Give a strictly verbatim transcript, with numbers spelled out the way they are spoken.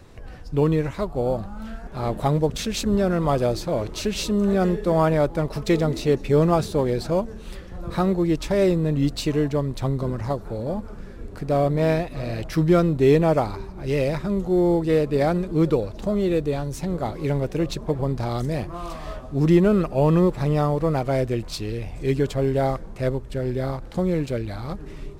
논의를 하고 아, 광복 칠십 년을 맞아서 칠십 년 동안의 어떤 국제정치의 변화 속에서 한국이 처해 있는 위치를 좀 점검을 하고 그 다음에 주변 네 나라의 한국에 대한 의도, 통일에 대한 생각 이런 것들을 짚어본 다음에 우리는 어느 방향으로 나가야 될지 외교 전략, 대북 전략, 통일 전략